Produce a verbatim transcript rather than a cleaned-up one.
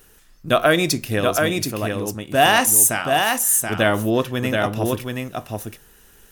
Not only do Kiehl's make you feel like your best self with their award-winning apothecary